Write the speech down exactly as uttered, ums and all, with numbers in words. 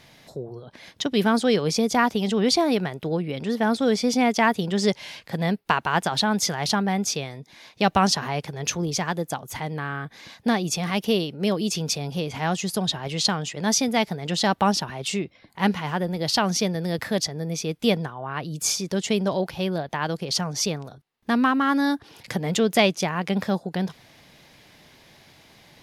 糊了。就比方说有一些家庭，就我觉得现在也蛮多元，就是比方说有一些现在家庭就是可能爸爸早上起来上班前要帮小孩可能处理一下他的早餐啊，那以前还可以没有疫情前可以还要去送小孩去上学，那现在可能就是要帮小孩去安排他的那个上线的那个课程的那些电脑啊仪器都确定都 OK 了，大家都可以上线了。那妈妈呢可能就在家跟客户跟